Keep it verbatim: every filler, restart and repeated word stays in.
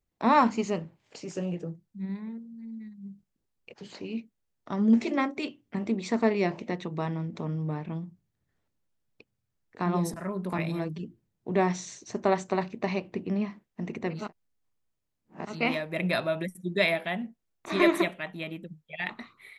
Ah, season, season gitu. Hmm. Itu sih. Ah, mungkin nanti nanti bisa kali ya kita coba nonton bareng. Iya Kalau seru tuh kamu kayaknya. lagi udah s- setelah setelah kita hektik ini ya, nanti kita bisa. Oke. Iya, biar nggak bablas juga ya kan. Siap-siap Katia ditunggu ya.